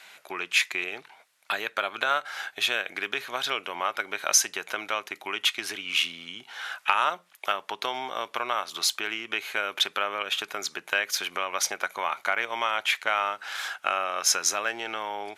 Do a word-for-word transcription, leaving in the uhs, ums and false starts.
kuličky. A je pravda, že kdybych vařil doma, tak bych asi dětem dal ty kuličky z rýží a potom pro nás dospělí bych připravil ještě ten zbytek, což byla vlastně taková kari omáčka se zeleninou